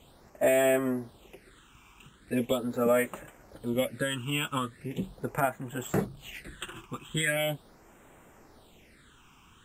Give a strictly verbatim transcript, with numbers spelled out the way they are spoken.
Um, the buttons are like we've got down here on oh, the passenger seat. But here,